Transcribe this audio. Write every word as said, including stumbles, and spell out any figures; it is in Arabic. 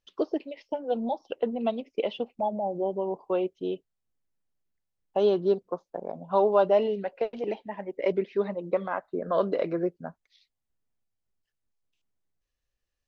مش قصة نفسي انزل مصر قد ما نفسي اشوف ماما وبابا واخواتي. هي دي القصة يعني، هو ده المكان اللي احنا هنتقابل فيه وهنتجمع فيه نقضي اجازتنا.